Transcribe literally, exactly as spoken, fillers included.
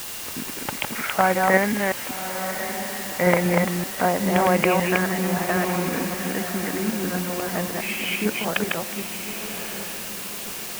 five ten, and I have no idea how to listen to these, I don't know I have a shit lot of stuff.